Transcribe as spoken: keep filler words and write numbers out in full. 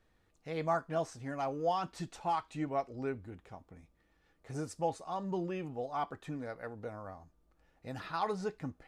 Hey, Mark Nelson here, and I want to talk to you about Live Good Company because it's the most unbelievable opportunity I've ever been around. And how does it compare